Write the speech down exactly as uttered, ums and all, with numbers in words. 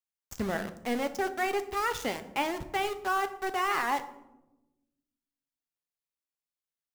and it took greatest passion, and thank God for that.